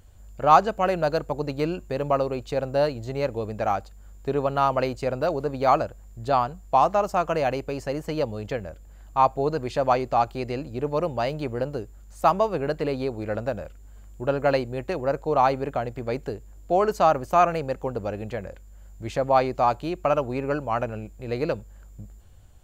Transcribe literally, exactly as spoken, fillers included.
ராஜபாளையம் நகர் பகுதியில் பெரும்பாலூரைச் சேர்ந்த இன்ஜினியர் கோவிந்தராஜ், திருவண்ணாமலையைச் சேர்ந்த உதவியாளர் ஜான் பாதாள சாக்கடை அடைப்பை சரி செய்ய முயன்றனர். அப்போது விஷவாயு தாக்கியதில் இருவரும் மயங்கி விழுந்து சம்பவ இடத்திலேயே உயிரிழந்தனர். உடல்களை மீட்டு உடற்கூறு ஆய்விற்கு அனுப்பி வைத்து போலீசார் விசாரணை மேற்கொண்டு வருகின்றனர். விஷவாயு தாக்கி பலர் உயிர்கள் மாண்ட நிலையிலும்